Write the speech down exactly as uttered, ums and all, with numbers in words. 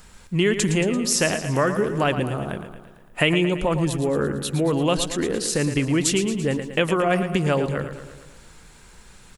Near to him sat Margaret Liebenheim, hanging upon his words, more lustrous and bewitching than ever I had beheld her.